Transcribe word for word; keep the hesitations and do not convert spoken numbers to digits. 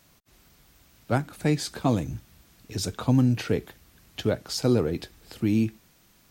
Backface culling is a common trick to accelerate three